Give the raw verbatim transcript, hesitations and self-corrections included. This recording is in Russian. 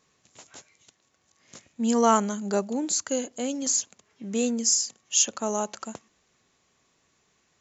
милана гогунская энис бенис шоколадка